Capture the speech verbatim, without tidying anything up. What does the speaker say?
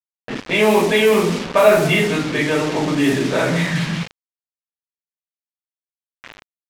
Tem, o, tem os parasitas pegando um pouco dele, sabe?